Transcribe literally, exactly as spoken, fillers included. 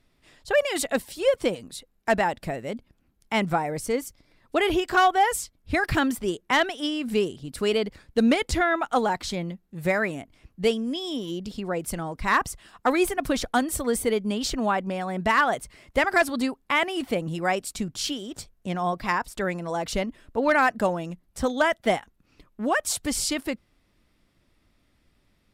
So he knows a few things about COVID and viruses. What did he call this? Here comes the M E V. He tweeted, the midterm election variant. They need, he writes in all caps, a reason to push unsolicited nationwide mail-in ballots. Democrats will do anything, he writes, to cheat, in all caps, during an election, but we're not going to let them. What specific